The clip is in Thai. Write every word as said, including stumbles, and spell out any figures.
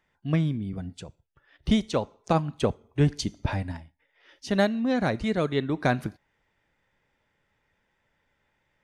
ไม่มีวันจบที่จบต้องจบด้วยจิตภายในฉะนั้นเมื่อไหร่ที่เราเรียนรู้การฝึก